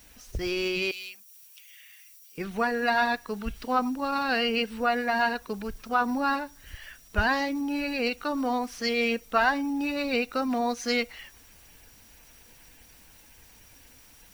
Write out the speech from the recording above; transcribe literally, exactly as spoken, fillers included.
Et voilà qu'au bout de trois mois, et voilà qu'au bout de trois mois, panier commencé, panier commencé.